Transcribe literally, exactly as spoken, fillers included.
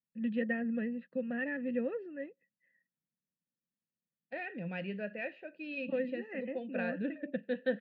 Do Dia das Mães ficou maravilhoso, né? É, meu marido até achou que que Pois tinha sido é, comprado. nossa.